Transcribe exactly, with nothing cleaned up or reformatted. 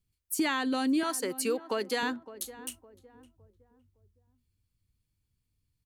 tí a lọ ní ọ̀sẹ̀ tí ó kọjá.